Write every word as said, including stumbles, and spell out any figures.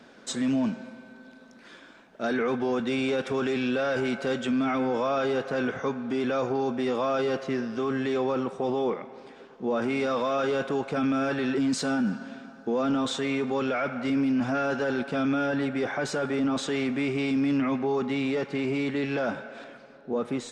المسلمون. العبودية لله تجمع غاية الحب له بغاية الذل والخضوع، وهي غاية كمال الإنسان، ونصيب العبد من هذا الكمال بحسب نصيبه من عبوديته لله. وفي